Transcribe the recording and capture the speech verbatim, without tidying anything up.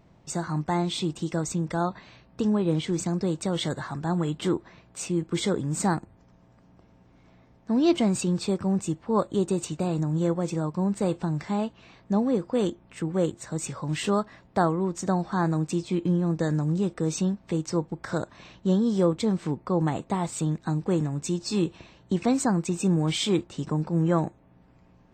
有效航班是以提高性高、定位人数相对较少的航班为主，其余不受影响。农业转型缺工急迫，业界期待农业外籍劳工再放开。农委会主委曹启宏说，导入自动化农机具运用的农业革新非做不可，研议由政府购买大型昂贵农机具，以分享机器模式提供共用。